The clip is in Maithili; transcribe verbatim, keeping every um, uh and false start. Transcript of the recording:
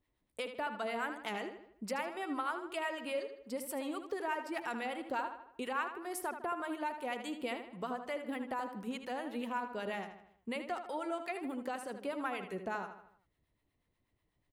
एकटा बयान आयल जाहिमे मांग कयल गेल जे संयुक्त राज्य अमेरिका इराक में सबटा महिला कैदीकेँ बहत्तरि घंटाक भीतर रिहा करय, नहि तऽ ओ लोकनि हुनका सबके मारि देताह।